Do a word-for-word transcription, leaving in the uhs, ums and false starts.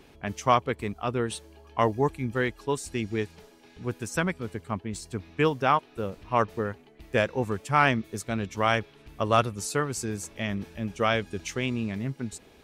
Anthropic and others are working very closely with, with the semiconductor companies to build out the hardware that over time is going to drive a lot of the services and, and drive the training and inference